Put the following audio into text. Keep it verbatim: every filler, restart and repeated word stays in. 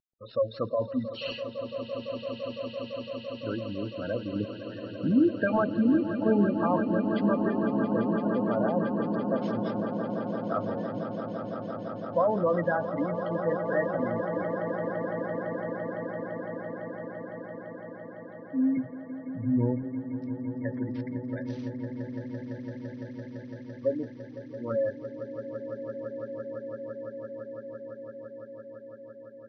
Só o seu palpite. Dois minutos, maravilha. E estamos aqui com a última pergunta. Tá bom. Qual o nome da atriz que interpreta e de novo é por isso que interpreta. Vamos.